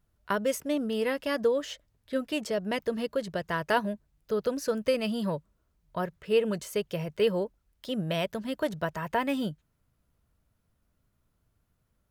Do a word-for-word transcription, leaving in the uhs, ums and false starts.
अब इसमें मेरा क्या दोष क्योंकि जब मैं तुम्हें कुछ बताता हूँ तो तुम सुनते नहीं हो और फिर मुझसे कहते हो कि मैं तुम्हें कुछ बताता नहीं।